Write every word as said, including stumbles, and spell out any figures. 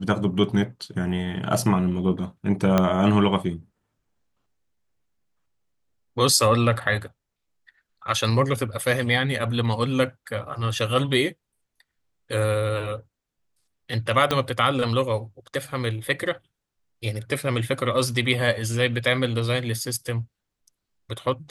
بتاخده بدوت نت؟ يعني اسمع عن الموضوع ده. انت انه لغة فيه؟ بص اقول لك حاجه عشان برضه تبقى فاهم، يعني قبل ما اقول لك انا شغال بايه. آه، انت بعد ما بتتعلم لغه وبتفهم الفكره، يعني بتفهم الفكره قصدي بيها ازاي بتعمل ديزاين للسيستم، بتحط